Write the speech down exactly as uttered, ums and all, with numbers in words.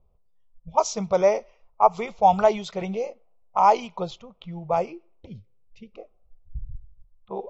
बहुत सिंपल है, आप वे फॉर्मूला यूज करेंगे I equals to Q by T, ठीक है। तो